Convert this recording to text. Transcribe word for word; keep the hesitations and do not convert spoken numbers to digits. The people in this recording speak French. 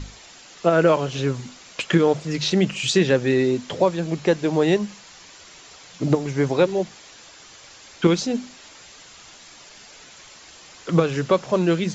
Alors, j'ai... parce que en physique-chimie, tu sais, j'avais trois virgule quatre de moyenne. Donc, je vais vraiment. Toi aussi? Bah, je vais pas prendre le risque